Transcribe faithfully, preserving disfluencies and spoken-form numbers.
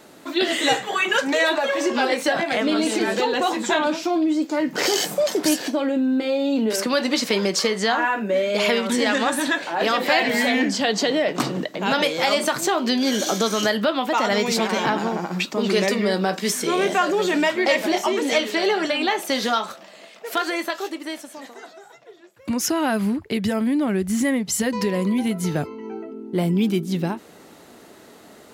Pour une autre merde, après j'ai parlé de ça. Mais les questions portent sur un champ musical précis, c'était écrit dans le mail. Parce que moi au début j'ai failli mettre Shadia. Ah mais. Et Habibti à moi. Et en fait. Shadia. Non mais elle est sortie en deux mille dans un album, en fait elle avait été chantée avant. Donc elle tombe ma puce. Non mais pardon, j'ai mal vu la musique. En plus elle fait là où Leïla, c'est genre fin des années cinquante, début des années soixante. Bonsoir à vous et bienvenue dans le dixième épisode de La Nuit des Divas. La Nuit des Divas.